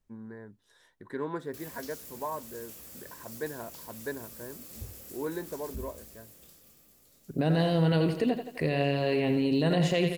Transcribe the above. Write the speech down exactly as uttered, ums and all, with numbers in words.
إن يمكن هم شايفين حاجات في بعض، حابينها حابينها فاهم. وقول لي انت برضو رأيك يعني. ما انا ما انا قلت لك، آه، يعني اللي انا شايفه